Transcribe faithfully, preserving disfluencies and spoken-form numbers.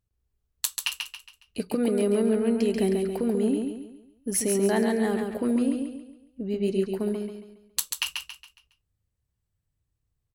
ikumi n'emwe emirundi igana ikumi zingana na rukumi bibiri ikumi.